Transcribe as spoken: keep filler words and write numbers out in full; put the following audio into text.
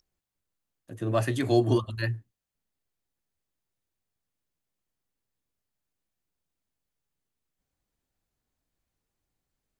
Tá tendo bastante roubo lá, né?